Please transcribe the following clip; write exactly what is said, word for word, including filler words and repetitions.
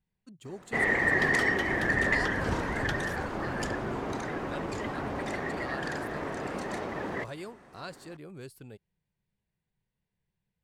Joke చేసుకోవచ్చు. భయం, ఆశ్చర్యం వేస్తున్నాయి.